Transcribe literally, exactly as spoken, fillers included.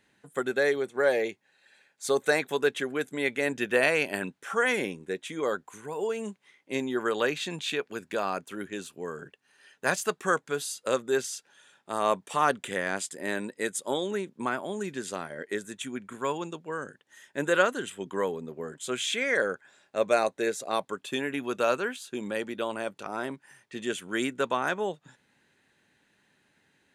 for Today with Ray. So thankful that you're with me again today and praying that you are growing in your relationship with God through His Word. That's the purpose of this uh, podcast, and it's only my only desire is that you would grow in the Word and that others will grow in the Word. So share about this opportunity with others who maybe don't have time to just read the Bible.